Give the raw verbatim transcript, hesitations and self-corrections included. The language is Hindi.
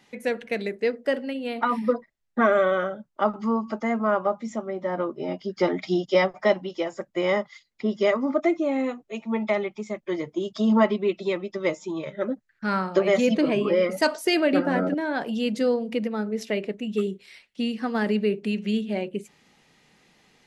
एक्सेप्ट कर लेते हैं, अब करना ही है। अब हाँ, अब पता है माँ बाप भी समझदार हो गए हैं कि चल ठीक है, अब कर भी क्या सकते हैं। ठीक है, वो पता क्या है, एक मेंटेलिटी सेट हो जाती है कि हमारी बेटियां भी तो वैसी हैं, है ना, तो हाँ ये वैसी तो है ही बहू है, है। सबसे बड़ी बात हाँ ना ये जो उनके दिमाग में स्ट्राइक करती है यही, कि हमारी बेटी भी है किसी